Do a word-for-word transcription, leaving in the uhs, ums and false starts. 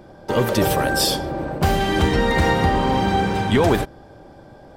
Of difference. You're with